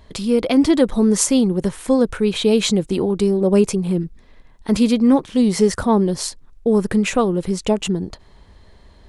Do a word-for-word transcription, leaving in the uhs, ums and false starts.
He had entered upon the scene with a full appreciation of the ordeal awaiting him, and he did not lose his calmness or the control of his judgment.